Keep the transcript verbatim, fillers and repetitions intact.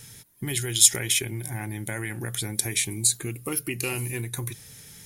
Image registration and invariant representations could both be done in a computation.